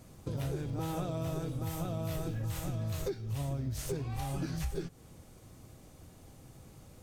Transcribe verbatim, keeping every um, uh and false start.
Man, man, man, how you say, how you say.